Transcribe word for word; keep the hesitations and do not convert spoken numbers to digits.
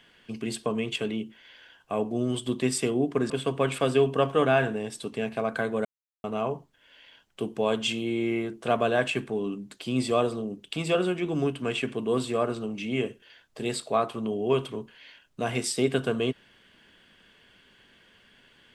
principalmente ali alguns do T C U, por exemplo, a pessoa pode fazer o próprio horário, né? Se tu tem aquela carga horária semanal, tu pode trabalhar, tipo, quinze horas num... quinze horas eu digo muito, mas tipo, doze horas num dia, três quatro no outro. Na Receita também